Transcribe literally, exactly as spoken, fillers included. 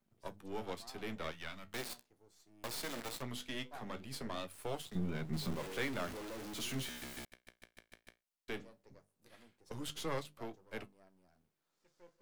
og bruger vores talenter og hjerner bedst. Og selvom der så måske ikke kommer lige så meget forskning ud af den, som var planlagt, så synes jeg selv. Og husk så også på, at